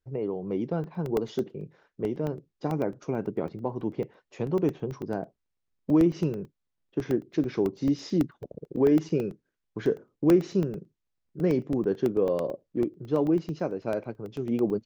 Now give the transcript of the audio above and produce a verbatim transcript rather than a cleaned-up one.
内容，每一段看过的视频，每一段加载出来的表情包和图片，全都被存储在微信，就是这个手机系统微信不是微信内部的这个有，你知道微信下载下来，它可能就是一个文